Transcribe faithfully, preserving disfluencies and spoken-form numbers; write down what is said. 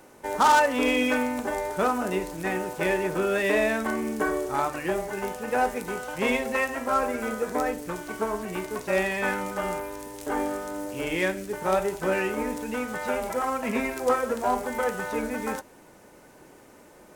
Har you come listening to tell you who I am? I'm a little little dark, it feels anybody in the white coat, they call me Little Sam. In the cottage where I used to live, she's gone to hear the word of mockingbirds singing just